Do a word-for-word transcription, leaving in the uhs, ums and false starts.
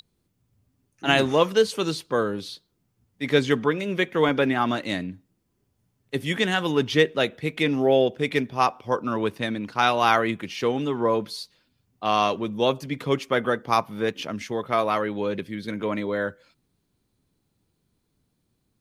And I love this for the Spurs because you're bringing Victor Wembanyama in. If you can have a legit like pick and roll, pick and pop partner with him and Kyle Lowry, who could show him the ropes, uh, would love to be coached by Greg Popovich. I'm sure Kyle Lowry would if he was going to go anywhere.